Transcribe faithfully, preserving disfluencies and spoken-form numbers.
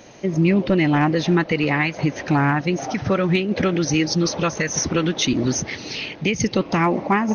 dez mil toneladas de materiais recicláveis que foram reintroduzidos nos processos produtivos. Desse total, quase